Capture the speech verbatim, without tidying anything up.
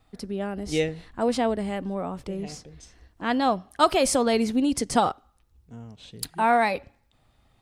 to be honest. Yeah. I wish I would have had more off days. I know. Okay, so ladies, we need to talk. Oh, shit. All right.